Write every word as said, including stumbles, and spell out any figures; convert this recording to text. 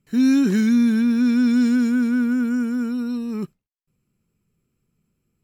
Hoo-hoo.